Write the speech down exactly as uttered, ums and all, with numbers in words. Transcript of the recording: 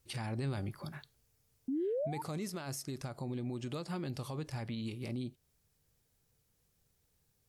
کرده و میکنن. مکانیزم اصلی تکامل موجودات هم انتخاب طبیعیه، یعنی